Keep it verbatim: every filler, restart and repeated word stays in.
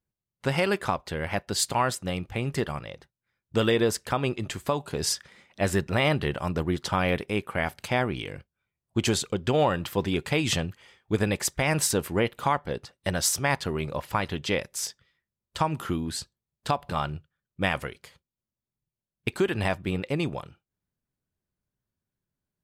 The helicopter had the star's name painted on it, the letters coming into focus as it landed on the retired aircraft carrier, which was adorned for the occasion with an expansive red carpet and a smattering of fighter jets. Tom Cruise, Top Gun, Maverick. It couldn't have been anyone.